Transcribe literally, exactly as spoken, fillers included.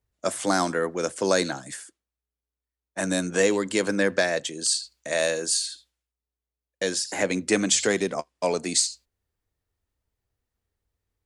a flounder with a fillet knife. And then they were given their badges as, as having demonstrated all of these